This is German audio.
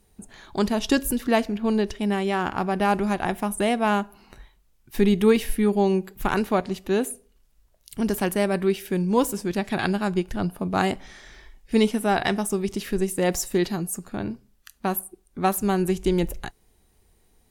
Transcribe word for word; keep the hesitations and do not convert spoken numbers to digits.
Unterstützen vielleicht mit Hundetrainer, ja, aber da du halt einfach selber für die Durchführung verantwortlich bist und das halt selber durchführen musst, es wird ja kein anderer Weg dran vorbei, finde ich es halt einfach so wichtig, für sich selbst filtern zu können, was was man sich dem jetzt